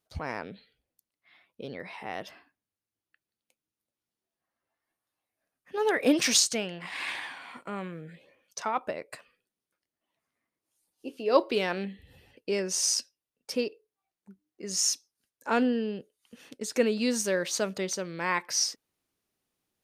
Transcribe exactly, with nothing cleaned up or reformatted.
plan in your head. Another interesting um, topic. Ethiopian is ta- is un is going to use their seven thirty-seven Max